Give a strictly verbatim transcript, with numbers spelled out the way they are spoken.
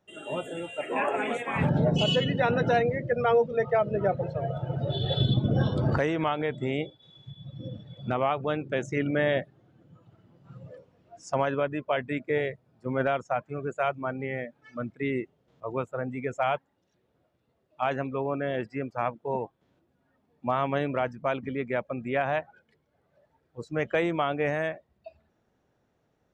बहुत सहयोग करते हैं। अध्यक्ष जी जानना चाहेंगे किन मांगों को लेकर आपने ज्ञापन सौंपा? कई मांगे थी। नवाबगंज तहसील में समाजवादी पार्टी के जिम्मेदार साथियों के साथ, माननीय मंत्री भगवत सरन जी के साथ आज हम लोगों ने एसडीएम साहब को महामहिम राज्यपाल के लिए ज्ञापन दिया है। उसमें कई मांगे हैं।